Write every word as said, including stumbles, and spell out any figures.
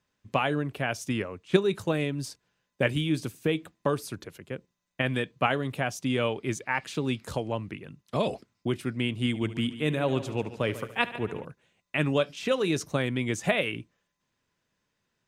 Byron Castillo. Chile claims that he used a fake birth certificate and that Byron Castillo is actually Colombian. Oh. Which would mean he would be ineligible to play for Ecuador. And what Chile is claiming is, hey,